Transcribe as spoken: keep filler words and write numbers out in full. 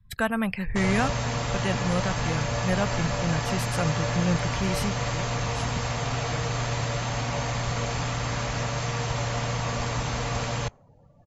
Det er godt, at man kan høre på den måde, der bliver netop en, en artist som Bruno Duplessis.